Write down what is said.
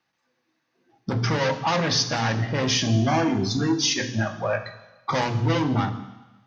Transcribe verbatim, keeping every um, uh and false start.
The pro-Aristide Haitian Lawyers leadership network, called Wilma.